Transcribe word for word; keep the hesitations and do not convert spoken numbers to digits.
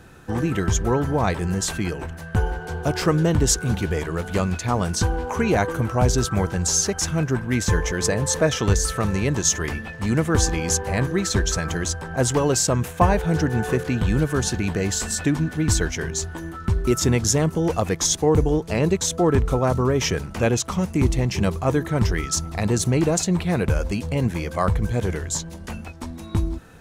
leaders worldwide in this field. A tremendous incubator of young talents, CREAC comprises more than six hundred researchers and specialists from the industry, universities, and research centers, as well as some five hundred fifty university-based student researchers. It's an example of exportable and exported collaboration that has caught the attention of other countries and has made us in Canada the envy of our competitors.